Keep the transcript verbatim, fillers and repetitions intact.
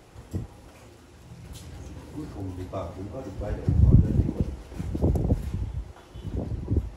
Cuối cùng thì bà cũng có được quay lại hỏi lên.